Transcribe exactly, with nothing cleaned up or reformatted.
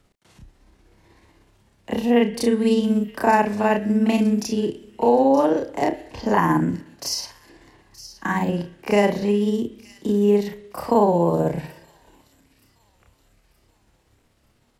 Rydw i'n gorfod mynd i ôl y plant a'i gyrru i'r côr.